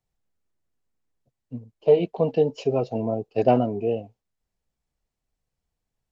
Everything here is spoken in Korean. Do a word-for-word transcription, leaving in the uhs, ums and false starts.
음, K 콘텐츠가 정말 대단한 게